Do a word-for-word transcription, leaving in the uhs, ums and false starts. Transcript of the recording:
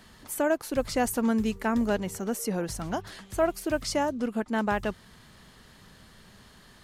सडक सुरक्षा सम्बन्धी काम गर्ने सदस्यहरूसँग सडक सुरक्षा दुर्घटनाबाट